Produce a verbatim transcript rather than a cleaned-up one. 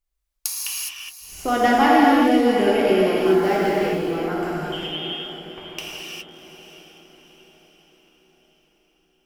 Soda yudore e yo magari e yo makamashi.